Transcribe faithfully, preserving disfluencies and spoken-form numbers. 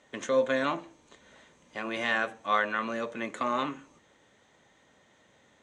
control panel, and we have our normally open and calm.